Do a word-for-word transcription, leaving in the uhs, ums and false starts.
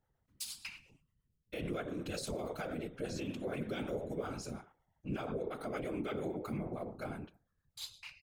Edward Muteesa owa kabiri Pulezidenti wa Uganda ow'okubanza nabwo akaba ali omugabe w'obukama bwa Buganda.